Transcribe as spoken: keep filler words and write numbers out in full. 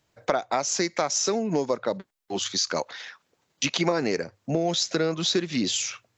para aceitação do novo arcabouço fiscal. De que maneira? Mostrando o serviço.